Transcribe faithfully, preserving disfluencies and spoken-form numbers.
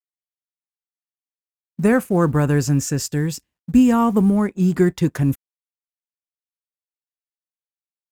Therefore, brothers and sisters, be all the more eager to confess